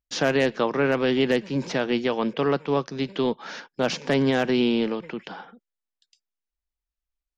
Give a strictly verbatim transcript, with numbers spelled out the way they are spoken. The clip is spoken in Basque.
sareak aurrera begira ekintza gehiago antolatuak ditu gaztainari lotuta.